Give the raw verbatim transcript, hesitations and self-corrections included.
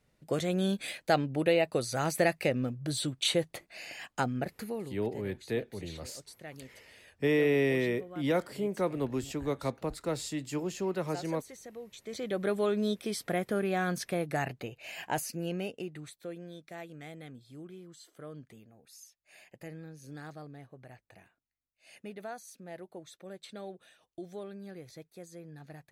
Koření tam bude jako zázrakem bzučet a mrtvolu, kterou jste přišli odstranit. えー、医薬品株の物色が活発化し上昇で始まった。Vzal si sebou čtyři dobrovolníky z pretoriánské gardy a s nimi i důstojníka jménem Julius Frontinus. Ten znával mého bratra. My dva jsme rukou společnou uvolnili řetězy na vrat